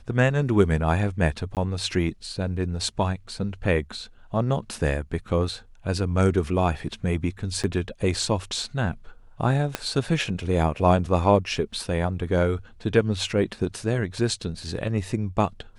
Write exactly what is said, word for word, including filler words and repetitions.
The men and women I have met upon the streets and in the spikes and pegs are not there because, as a mode of life, it may be considered a soft snap. I have sufficiently outlined the hardships they undergo to demonstrate that their existence is anything but